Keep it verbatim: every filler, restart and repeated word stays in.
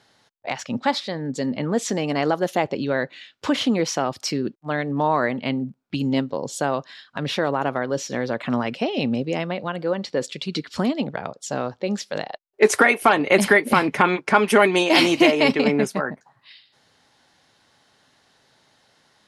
asking questions and, and listening. And I love the fact that you are pushing yourself to learn more and, and be nimble. So I'm sure a lot of our listeners are kind of like, hey, maybe I might want to go into the strategic planning route. So thanks for that. It's great fun. It's great fun. Come, come join me any day in doing this work.